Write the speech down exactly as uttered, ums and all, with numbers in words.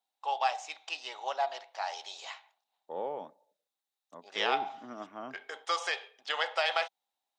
como para decir que llegó la mercadería. Oh, ok. ¿Ya? Uh-huh. Entonces, yo me estaba imaginando